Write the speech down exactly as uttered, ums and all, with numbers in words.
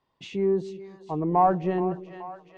issues on the margin.